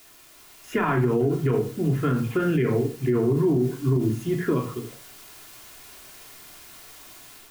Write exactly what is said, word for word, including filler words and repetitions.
下游有部分分流流入鲁希特河。